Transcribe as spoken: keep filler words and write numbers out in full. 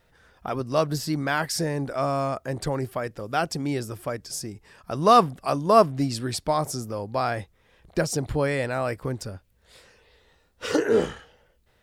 I would love to see Max and uh, and Tony fight, though. That, to me, is the fight to see. I love I love these responses, though, by Dustin Poirier and Ali Quinta.